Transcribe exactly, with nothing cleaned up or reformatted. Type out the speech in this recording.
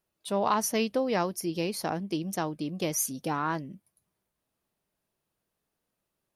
做阿四都有自己想點就點嘅時間